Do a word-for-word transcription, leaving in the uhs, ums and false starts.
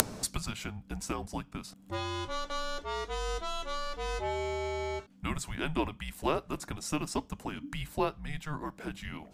position and sounds like this. Notice we end on a B flat. That's going to set us up to play a B flat major arpeggio.